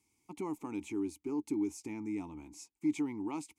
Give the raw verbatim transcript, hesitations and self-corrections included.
Outdoor furniture is built to withstand the elements, featuring rust